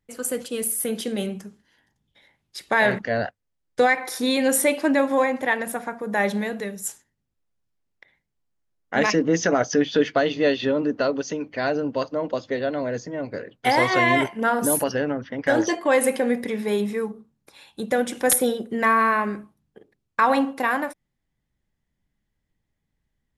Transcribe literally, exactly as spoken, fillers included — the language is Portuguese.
se você tinha esse sentimento. Tipo, ah, Ah, eu cara, tô aqui, não sei quando eu vou entrar nessa faculdade, meu Deus. aí Mas você vê, sei lá, seus, seus pais viajando e tal, você em casa, não posso, não, posso viajar, não, era assim mesmo, cara. O pessoal saindo, é, não, nossa, posso viajar, não, fica em casa. tanta coisa que eu me privei, viu? Então, tipo assim, na ao entrar na